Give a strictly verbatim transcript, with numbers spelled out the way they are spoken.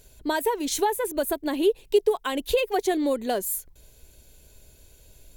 माझा विश्वासच बसत नाही की तू आणखी एक वचन मोडलंस.